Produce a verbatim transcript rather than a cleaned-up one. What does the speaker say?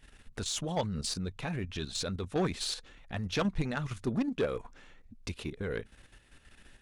The swans and the carriages and the voice, and jumping out of the window. Dickie er